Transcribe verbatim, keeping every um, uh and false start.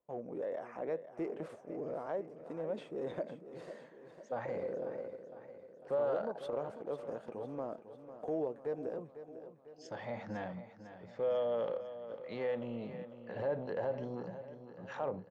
او يعني حاجات تقرف وعادي الدنيا ماشيه يعني. صحيح صحيح صحيح. فهم بصراحه في الاول وفي الاخر هم قوه جامده قوي. صحيح نعم. ف يعني هاد هاد الحرب